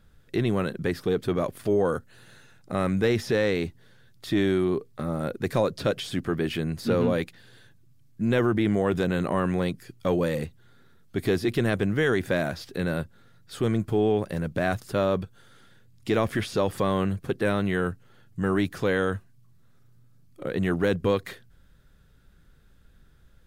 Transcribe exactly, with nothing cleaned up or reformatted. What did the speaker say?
anyone basically up to about four, um, they say to uh, they call it touch supervision. So mm-hmm. like never be more than an arm length away, because it can happen very fast in a swimming pool and a bathtub. Get off your cell phone, put down your Marie Claire and your Red Book.